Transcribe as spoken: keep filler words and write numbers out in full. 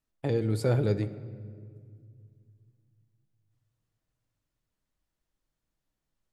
حلو، سهلة دي.